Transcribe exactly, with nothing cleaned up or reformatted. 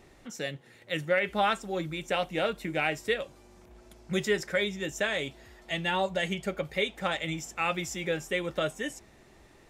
Johnson, it's very possible he beats out the other two guys too, which is crazy to say. And now that he took a pay cut and he's obviously going to stay with us this